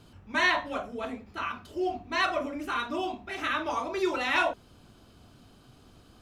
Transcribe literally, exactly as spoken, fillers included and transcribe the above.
แม่ปวดหัวถึงสามทุ่มแม่ปวดหัวถึงสามทุ่มไปหาหมอก็ไม่อยู่แล้ว